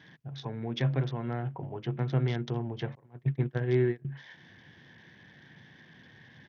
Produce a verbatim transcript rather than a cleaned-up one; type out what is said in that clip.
Son muchas personas con muchos pensamientos, muchas formas distintas de vivir.